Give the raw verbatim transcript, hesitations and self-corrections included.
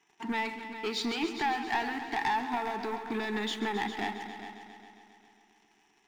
meg, és nézte az előtte elhaladó különös menetet.